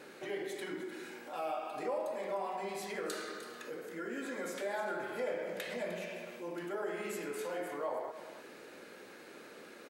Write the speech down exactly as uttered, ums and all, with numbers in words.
Jigs too. Uh, the opening on these here, if you're using a standard hinge, will be very easy to cipher out.